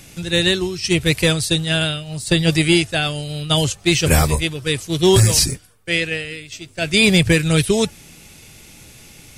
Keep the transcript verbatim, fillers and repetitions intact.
Prendere le luci perché è un segno, un segno di vita, un auspicio Bravo. positivo per il futuro, eh, sì. per i cittadini, per noi tutti.